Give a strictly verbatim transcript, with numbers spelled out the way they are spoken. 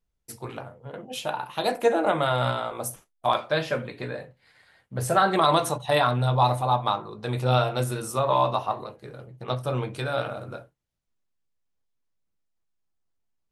كلها مش حاجات كده، انا ما ما استوعبتهاش قبل كده يعني. بس انا عندي معلومات سطحيه عنها، بعرف العب مع اللي قدامي كده، انزل الزر واقعد احرك كده، لكن اكتر من كده لا.